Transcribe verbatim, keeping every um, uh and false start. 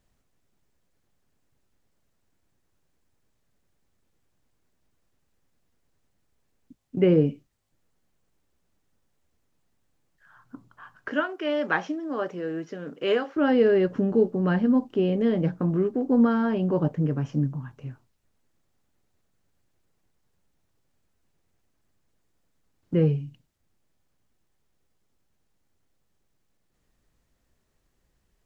네. 그런 게 맛있는 것 같아요. 요즘 에어프라이어에 군고구마 해먹기에는 약간 물고구마인 것 같은 게 맛있는 것 같아요. 네.